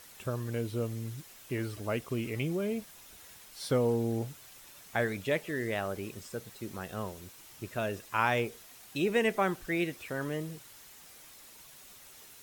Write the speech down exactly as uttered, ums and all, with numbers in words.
determinism is likely anyway. So I reject your reality and substitute my own, because I, even if I'm predetermined,